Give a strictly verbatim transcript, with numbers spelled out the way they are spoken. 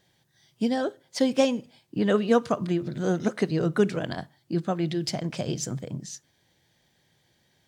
You know? So again, you know, you're probably, look at you, a good runner. You probably do ten Ks and things.